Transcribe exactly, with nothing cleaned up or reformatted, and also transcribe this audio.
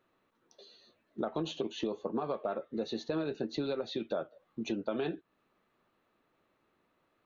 La construcció formava part del sistema defensiu de la ciutat, juntament